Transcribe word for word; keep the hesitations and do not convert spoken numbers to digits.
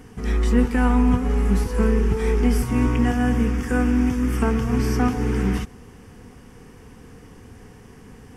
Je le cœur moi au sol, déçu de la vie comme une femme enceinte.